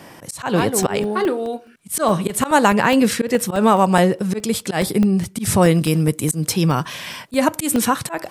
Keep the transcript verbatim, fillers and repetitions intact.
Hallo, Hallo ihr zwei. Hallo. So, jetzt haben wir lange eingeführt, jetzt wollen wir aber mal wirklich gleich in die Vollen gehen mit diesem Thema. Ihr habt diesen Fachtag